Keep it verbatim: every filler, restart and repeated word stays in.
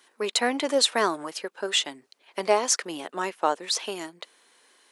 Return to this realm with your potion, and ask me at my father's hand.